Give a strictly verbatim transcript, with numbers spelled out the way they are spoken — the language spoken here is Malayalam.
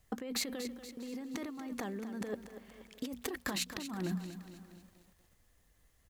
അപേക്ഷകൾ നിരന്തരമായി തള്ളുന്നത് എത്ര കഷ്ടമാണ്.